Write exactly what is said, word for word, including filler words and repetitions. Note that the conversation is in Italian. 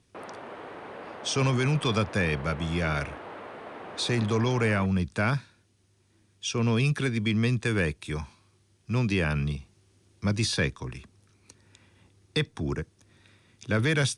Sono venuto da te, Babi-Yar. Se il dolore ha un'età, sono incredibilmente vecchio, non di anni, ma di secoli. Eppure, la vera